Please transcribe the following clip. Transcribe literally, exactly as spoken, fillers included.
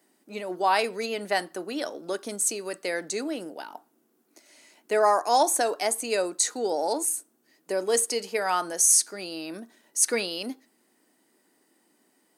You know, why reinvent the wheel? Look and see what they're doing well. There are also S E O tools. They're listed here on the screen. Screen.